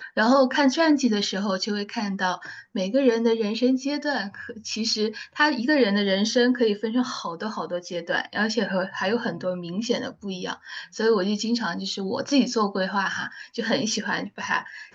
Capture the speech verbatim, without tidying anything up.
然后看传记的时候，就会看到每个人的人生阶段，其实他一个人的人生可以分成好多好多阶段，而且还有很多明显的不一样。所以我就经常就是我自己做规划哈，就很喜欢把它